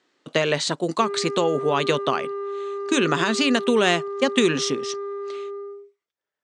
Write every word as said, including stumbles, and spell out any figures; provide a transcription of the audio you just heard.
odotellessa, kun kaksi touhua jotain. Kylmähän siinä tulee ja tylsyys.